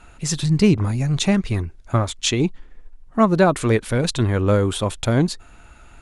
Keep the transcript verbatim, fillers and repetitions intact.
"Is it indeed my young champion?" asked she, rather doubtfully at first in her low, soft tones.